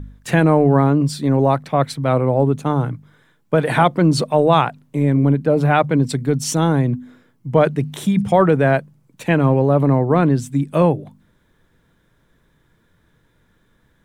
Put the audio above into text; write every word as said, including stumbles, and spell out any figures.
ten oh runs. You know, Locke talks about it all the time. But it happens a lot. And when it does happen, it's a good sign. But the key part of that ten oh, eleven oh run is the O.